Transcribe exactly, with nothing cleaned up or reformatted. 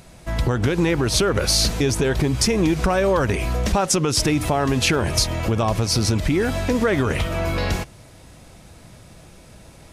where good neighbor service is their continued priority. Potsdam State Farm Insurance, with offices in Pierre and Gregory.